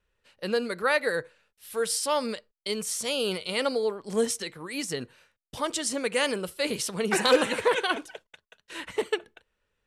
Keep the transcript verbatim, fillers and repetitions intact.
And then McGregor, for some insane animalistic reason, punches him again in the face when he's on the ground. And